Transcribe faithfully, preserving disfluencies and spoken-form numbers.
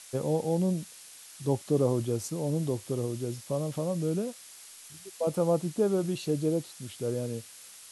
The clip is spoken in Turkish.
E, o, onun doktora hocası, onun doktora hocası falan falan böyle matematikte böyle bir şecere tutmuşlar yani.